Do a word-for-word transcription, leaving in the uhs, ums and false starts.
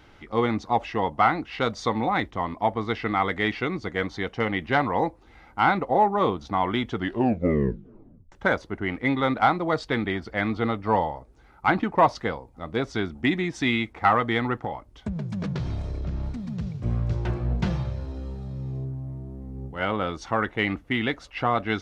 Owens Offshore Bank shed some light on opposition allegations against the Attorney General, and all roads now lead to the Oval. Test between England and the West Indies ends in a draw. I'm Hugh Crosskill, and this is B B C Caribbean Report. Well, as Hurricane Felix charges